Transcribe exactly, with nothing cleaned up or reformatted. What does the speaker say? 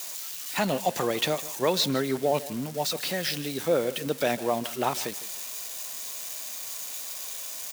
Panel operator Rosemary Walton was occasionally heard in the background laughing.